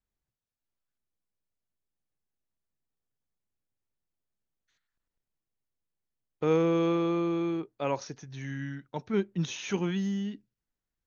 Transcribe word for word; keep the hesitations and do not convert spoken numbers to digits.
Euh, alors c'était du un peu une survie